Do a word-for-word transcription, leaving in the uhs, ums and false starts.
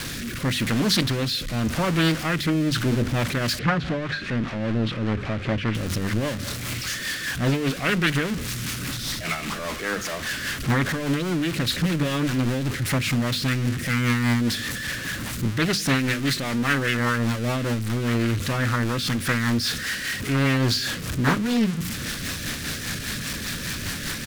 Of course, you can listen to us on Podbean, iTunes, Google Podcasts, Castbox, and all those other podcasters out there as well. As always, I'm Big Joe. And I'm Carl Caratoff. My Carl, another week has come and gone in the world of professional wrestling, and the biggest thing, at least on my radar, and a lot of really die-hard wrestling fans, is not really